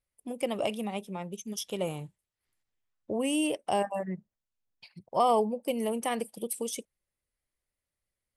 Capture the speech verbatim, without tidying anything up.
ممكن ابقى اجي معاكي، ما عنديش مشكله يعني. و اه آه، وممكن لو انت عندك خطوط في وشك.